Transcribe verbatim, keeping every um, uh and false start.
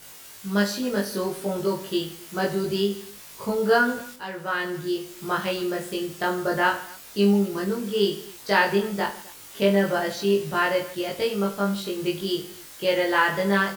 ꯃꯁꯤꯃꯁꯨ ꯐꯣꯡꯗꯣꯛꯈꯤ ꯃꯗꯨꯗꯤ ꯈꯨꯡꯒꯪ ꯑꯔꯕꯥꯟꯒꯤ ꯃꯍꯩ ꯃꯁꯤꯡ ꯇꯝꯕꯗ ꯏꯃꯨꯡ ꯃꯅꯨꯡꯒꯤ ꯆꯥꯗꯤꯡꯗ ꯈꯦꯟꯅꯕ ꯑꯁꯤ ꯚꯥꯔꯠꯀꯤ ꯑꯇꯩ ꯃꯐꯝꯁꯤꯡꯗꯒꯤ ꯀꯦꯔꯥꯂꯥꯗꯅ